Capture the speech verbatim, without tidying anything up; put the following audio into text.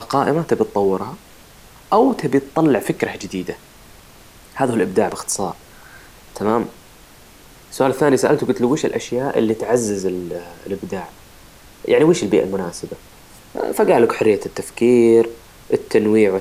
قائمة تبي تطورها أو تبي تطلع فكرة جديدة. هذا هو الإبداع باختصار. تمام. السؤال الثاني سألته قلت له وش الأشياء اللي تعزز الإبداع، يعني وش البيئة المناسبة، فقال لك حرية التفكير، التنويع